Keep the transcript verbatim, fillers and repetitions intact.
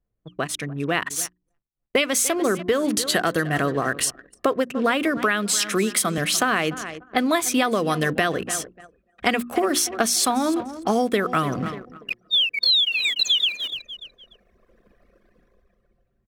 western U S They have a similar build to other meadowlarks, but with lighter brown streaks on their sides and less yellow on their bellies. And of course, a song all their own.